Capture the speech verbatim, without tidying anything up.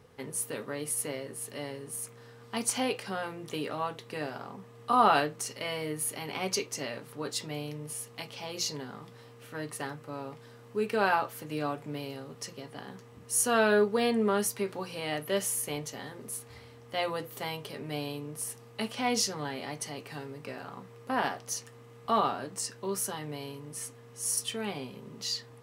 that Ray says is, I take home the odd girl. Odd is an adjective which means occasional. For example, we go out for the odd meal together. So when most people hear this sentence, they would think it means occasionally I take home a girl. But odd also means strange.